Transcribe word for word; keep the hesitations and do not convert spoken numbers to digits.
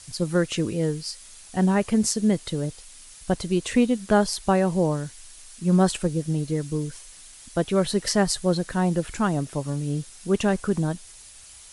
So virtue is, and I can submit to it, but to be treated thus by a whore, you must forgive me, dear Booth, but your success was a kind of triumph over me, which I could not